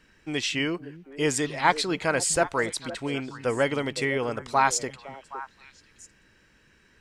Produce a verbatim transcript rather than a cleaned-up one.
in the shoe is it actually kind of separates between the regular material and the plastic.